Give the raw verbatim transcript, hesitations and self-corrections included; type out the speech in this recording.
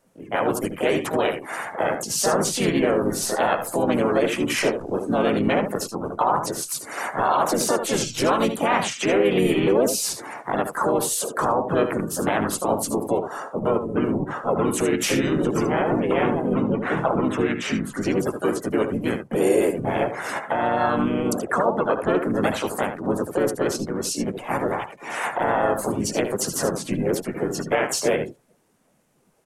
That was the gateway uh, to Sun Studios uh, forming a relationship with not only Memphis, but with artists. Uh, artists such as Johnny Cash, Jerry Lee Lewis, and of course, Carl Perkins, the man responsible for About Blue, I Blue Suede Shoes, I Blue Suede Shoes, because he was the first to do it. He did it big, man. Um, Carl Perkins, in actual fact, was the first person to receive a Cadillac uh, for his efforts at Sun Studios, because at that stage,